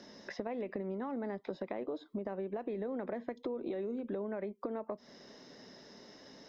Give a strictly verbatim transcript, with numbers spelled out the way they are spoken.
See välja kriminaalmenetluse käigus, mida viib läbi Lõuna prefektuur ja juhib Lõuna ringkonnaprokuratuur.